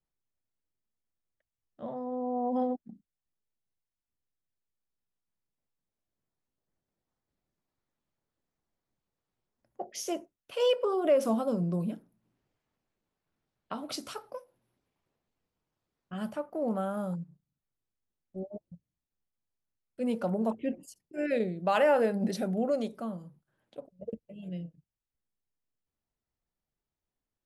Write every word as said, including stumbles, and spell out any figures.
어, 혹시 테이블에서 하는 운동이야? 아, 혹시 탁구? 아, 탁구구나. 오. 그러니까 뭔가 규칙을 말해야 되는데 잘 모르니까 조금 어렵네.